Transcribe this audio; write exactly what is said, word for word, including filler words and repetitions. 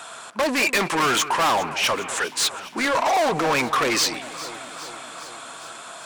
"By the Emperor's crown," shouted Fritz, "we are all going crazy."